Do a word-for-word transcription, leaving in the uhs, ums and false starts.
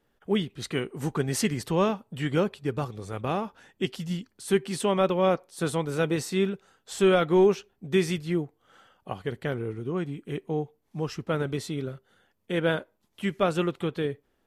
Oui, puisque vous connaissez l'histoire du gars qui débarque dans un bar et qui dit « Ceux qui sont à ma droite, ce sont des imbéciles, ceux à gauche, des idiots. » Alors quelqu'un le, le doigt et dit « Eh oh, moi je suis pas un imbécile. Hein. » Eh ben, tu passes de l'autre côté.